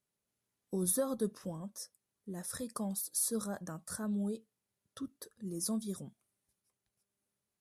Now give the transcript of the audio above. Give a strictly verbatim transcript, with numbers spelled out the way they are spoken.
Aux heures de pointe, la fréquence sera d'un tramway toutes les environ.